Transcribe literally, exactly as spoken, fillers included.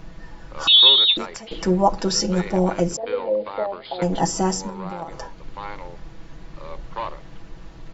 to walk to Singapore Examination and Assessment Board.